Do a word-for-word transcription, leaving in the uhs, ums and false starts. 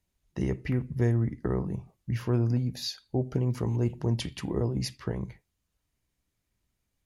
They appear very early, before the leaves, opening from late winter to early spring.